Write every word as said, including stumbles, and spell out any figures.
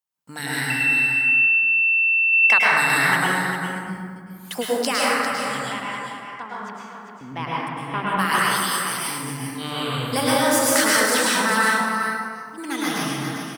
มากับมันทุกอย่างแบบตอนบ่ายและเริ่มคำถามมามันอะไร